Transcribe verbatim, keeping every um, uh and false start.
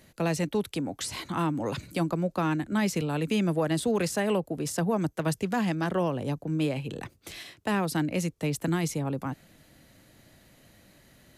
tutkimukseen aamulla, jonka mukaan naisilla oli viime vuoden suurissa elokuvissa huomattavasti vähemmän rooleja kuin miehillä. Pääosan esittäjistä naisia oli vain